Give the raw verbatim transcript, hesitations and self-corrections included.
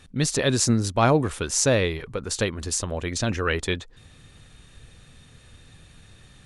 Mister Edison's biographers say, but the statement is somewhat exaggerated,